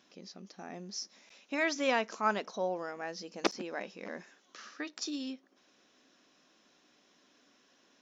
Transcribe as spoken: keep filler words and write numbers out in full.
Okay, sometimes. Here's the iconic hole room, as you can see right here. Pretty